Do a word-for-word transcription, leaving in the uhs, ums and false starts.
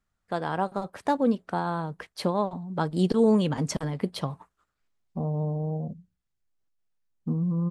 그러니까 나라가 크다 보니까, 그쵸? 막 이동이 많잖아요. 그쵸? 어,